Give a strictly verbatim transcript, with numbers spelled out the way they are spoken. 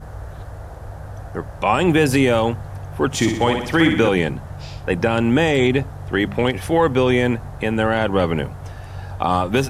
They're buying Vizio for two point three billion dollars. They done made three point four billion dollars in their ad revenue. Uh, this